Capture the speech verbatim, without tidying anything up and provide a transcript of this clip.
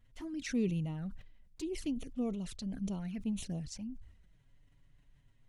Tell me truly now, do you think that Lord Lufton and I have been flirting?"